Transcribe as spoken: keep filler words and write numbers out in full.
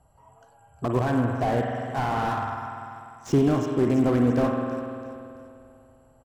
Baguhan, kahit uh, sino pwedeng gawin ito.